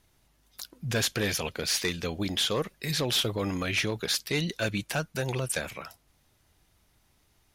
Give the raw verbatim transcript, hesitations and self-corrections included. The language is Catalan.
Després del castell de Windsor, és el segon major castell habitat d'Anglaterra.